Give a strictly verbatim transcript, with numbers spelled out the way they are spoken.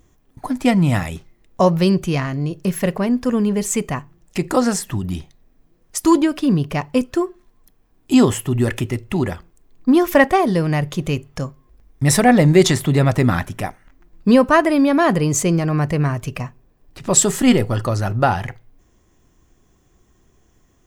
Quanti anni hai? Ho venti anni e frequento l'università. Che cosa studi? Studio chimica. E tu? Io studio architettura. Mio fratello è un architetto. Mia sorella invece studia matematica. Mio padre e mia madre insegnano matematica. Ti posso offrire qualcosa al bar?